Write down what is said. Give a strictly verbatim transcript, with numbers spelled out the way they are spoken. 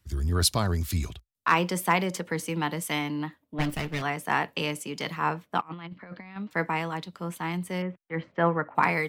in your aspiring field. I decided to pursue medicine once I realized that A S U did have the online program for biological sciences. You're still required